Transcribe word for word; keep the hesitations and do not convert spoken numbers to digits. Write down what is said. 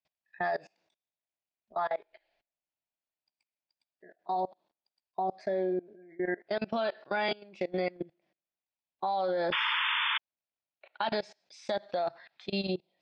has like all also your input range and then all this. I just set the key